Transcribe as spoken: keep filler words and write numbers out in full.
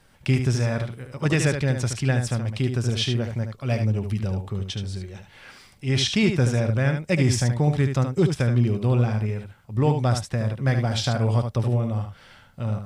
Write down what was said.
kétezer, vagy ezerkilencszázkilencven meg kétezres éveknek a legnagyobb videókölcsönzője. És kétezerben egészen konkrétan ötven millió dollárért a Blockbuster megvásárolhatta volna